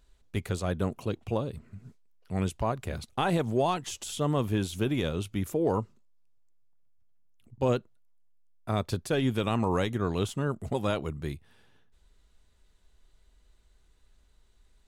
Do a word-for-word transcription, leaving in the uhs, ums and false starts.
because I don't click play on his podcast. I have watched some of his videos before, but uh, to tell you that I'm a regular listener, well, that would be